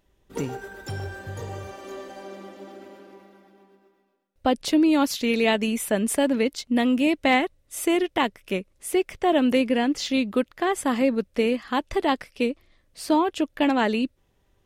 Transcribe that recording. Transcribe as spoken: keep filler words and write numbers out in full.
ਪੱਛਮੀ ਆਸਟ੍ਰੇਲੀਆ ਦੀ ਸੰਸਦ ਵਿੱਚ ਨੰਗੇ ਪੈਰ ਸਿਰ ਢੱਕ ਕੇ ਸਿੱਖ ਧਰਮ ਦੇ ਗ੍ਰੰਥ ਸ਼੍ਰੀ ਗੁਟਕਾ ਸਾਹਿਬ ਉੱਤੇ ਹੱਥ ਰੱਖ ਕੇ ਸਹੁੰ ਚੁੱਕਣ ਵਾਲੀ